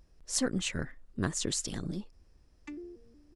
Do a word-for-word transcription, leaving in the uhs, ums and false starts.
Certain sure, Master Stanley.